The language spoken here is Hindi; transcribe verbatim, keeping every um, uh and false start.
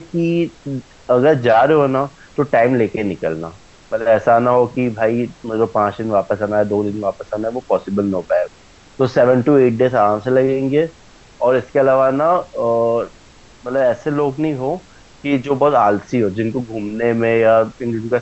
कि अगर जा रहे हो ना तो टाइम लेके निकलना। मतलब ऐसा ना हो कि भाई मुझे पांच दिन वापस आना है, दो दिन वापस आना है, वो पॉसिबल ना हो पाएगा। तो सेवन टू एट डेज आराम से लगेंगे। और इसके अलावा ना अ, मतलब ऐसे लोग नहीं हो कि जो बहुत आलसी हो, जिनको घूमने में या जिनका